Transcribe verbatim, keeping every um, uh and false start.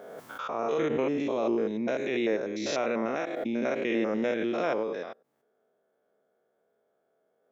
Jatorri politikoa duen indarkeria eta giza harremanak indarkerien oinarrituta egotea.